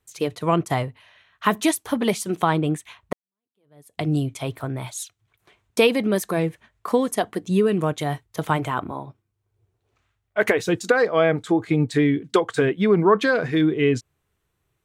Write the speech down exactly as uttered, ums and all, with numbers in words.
University of Toronto, have just published some findings that give us a new take on this. David Musgrove caught up with Ewan Rodger to find out more. Okay, so today I am talking to Doctor Ewan Rodger, who is